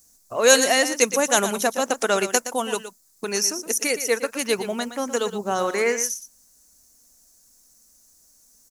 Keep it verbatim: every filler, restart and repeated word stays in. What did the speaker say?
Obvio, en ese tiempo se ganó mucha plata, pero ahorita con lo con eso, es que es cierto que llegó un momento donde los jugadores